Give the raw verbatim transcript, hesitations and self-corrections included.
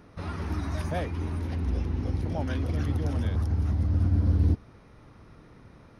Hey, come on, man. You can't be doing this.